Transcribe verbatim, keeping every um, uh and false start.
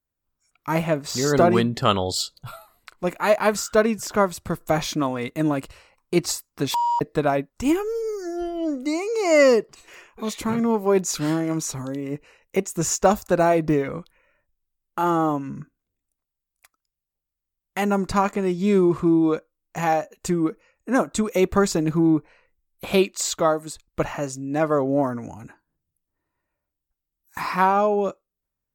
I have You're studied... You're in wind tunnels. Like, I, I've studied scarves professionally, and, like, it's the shit that I... Damn, dang it! I was trying to avoid swearing, I'm sorry. It's the stuff that I do. Um... And I'm talking to you who had to no to a person who hates scarves but has never worn one. How